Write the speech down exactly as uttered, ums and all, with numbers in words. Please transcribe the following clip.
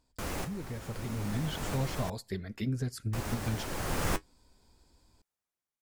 Umgekehrt vertreten rumänische Forscher aus den entgegengesetzten Blickwinkeln Standpunkte.